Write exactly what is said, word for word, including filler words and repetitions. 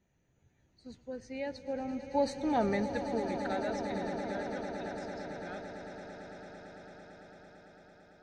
Sus poesías fueron póstumamente publicadas en el diario "La Sociedad".